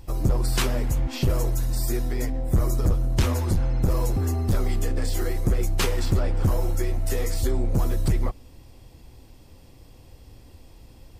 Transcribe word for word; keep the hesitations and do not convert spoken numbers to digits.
No slack, show, sipping from the rose gold. Tell me that that straight make cash like Hov in Texas. Wanna take my